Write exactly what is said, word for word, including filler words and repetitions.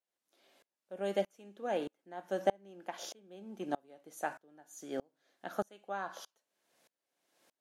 Roeddet ti'n dweud na fydden ni'n gallu mynd i nofio dydd Sadwrn a Sul achos ei gwallt.